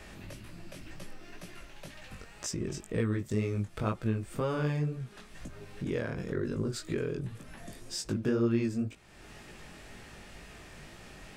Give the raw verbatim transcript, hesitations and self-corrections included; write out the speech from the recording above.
Let's see, is everything popping in fine? Yeah, everything looks good. Stability is in